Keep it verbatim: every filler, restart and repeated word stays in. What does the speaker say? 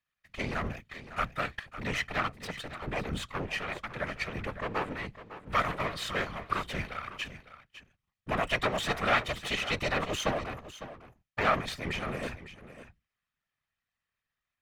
Kyjamek a tak, když krátce před obědem skončil a kráčeli do klubovny, varoval svého protihráče. Budu tě to muset vrátit příští týden u soudu. Já myslím, že ne.